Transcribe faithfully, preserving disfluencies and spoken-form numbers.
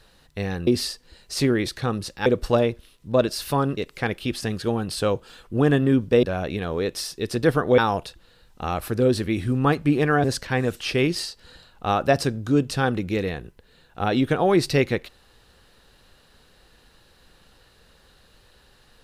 and Ace series comes out to play, but it's fun. It kind of keeps things going. So when a new beta, uh, you know, it's it's a different way out uh, for those of you who might be interested in this kind of chase. Uh, that's a good time to get in. Uh, you can always take a